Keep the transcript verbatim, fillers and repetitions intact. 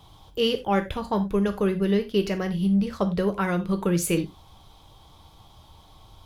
এই অৰ্থ সম্পূৰ্ণ কৰিবলৈ কেইটামান হিন্দী শব্দও আৰম্ভ কৰিছিল।